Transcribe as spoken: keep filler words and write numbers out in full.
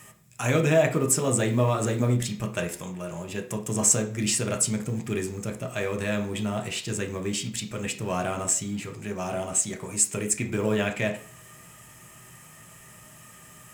A jo, to je jako docela zajímavá, zajímavý případ tady v tomhle, no, že to, to zase, když se vracíme k tomu turismu, tak ta Ajodhja je možná ještě zajímavější případ než to Varanasi, že Varanasi jako historicky bylo nějaké